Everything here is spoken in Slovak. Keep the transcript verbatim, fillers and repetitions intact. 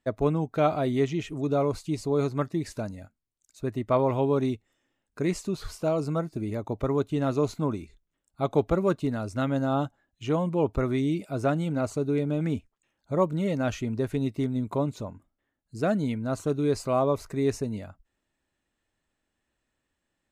ponúka aj Ježiš v udalosti svojho zmŕtvychvstania. Svätý Pavol hovorí, Kristus vstal z mŕtvych ako prvotina zosnulých. Ako prvotina znamená, že on bol prvý a za ním nasledujeme my. Hrob nie je naším definitívnym koncom. Za ním nasleduje sláva vzkriesenia.